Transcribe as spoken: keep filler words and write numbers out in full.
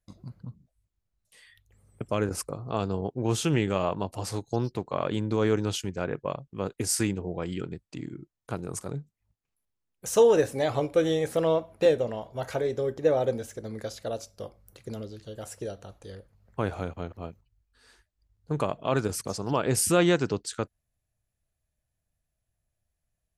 やっぱあれですか。あの、ご趣味が、まあ、パソコンとかインドア寄りの趣味であれば、まあ、エスイー の方がいいよねっていう感じなんですかね。そうですね。本当にその程度の、まあ、軽い動機ではあるんですけど、昔からちょっとテクノロジー系が好きだったっていう。はいはいはいはい。なんか、あれですか。その、まあ、エスアイ やってどっちか